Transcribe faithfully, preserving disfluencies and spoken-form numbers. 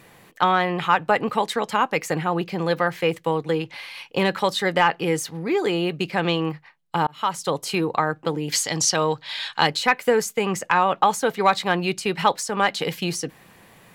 on hot-button cultural topics and how we can live our faith boldly in a culture that is really becoming uh, hostile to our beliefs. And so uh, check those things out. Also, if you're watching on YouTube, helps so much if you subscribe.